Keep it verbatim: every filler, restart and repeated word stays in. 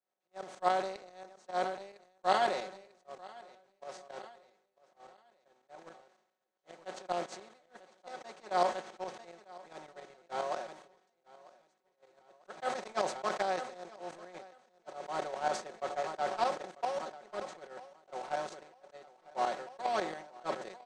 P M Friday and Saturday, Friday. Friday. Plus Saturday. And network. You can't catch it on T V, or if you can't make it out, both games will be on your radio dial. And for everything else, Buckeyes and Wolverine. And online at Ohio State Buckeyes dot com. And follow the team on Twitter at Ohio State. For all your updates.